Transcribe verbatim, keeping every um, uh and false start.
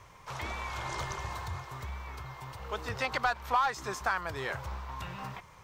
What do you think about flies this time of the year?